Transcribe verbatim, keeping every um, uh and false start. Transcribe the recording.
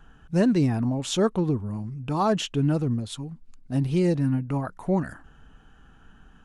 Then the animal circled the room, dodged another missile, and hid in a dark corner.